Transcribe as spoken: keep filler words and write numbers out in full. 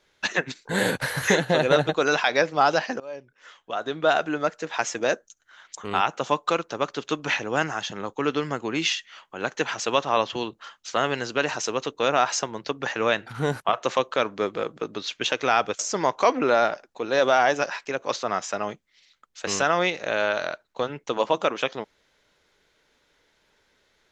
فكتبت كل الحاجات ما عدا حلوان. وبعدين بقى قبل ما اكتب حاسبات مم. قعدت افكر، طب اكتب طب حلوان عشان لو كل دول ما جوليش، ولا اكتب حاسبات على طول؟ اصل انا بالنسبه لي حاسبات القاهره احسن من طب حلوان. قعدت افكر ب... ب... ب... بشكل عبث. بس ما قبل كليه بقى عايز احكي لك اصلا على الثانوي. في مم. الثانوي آه كنت بفكر بشكل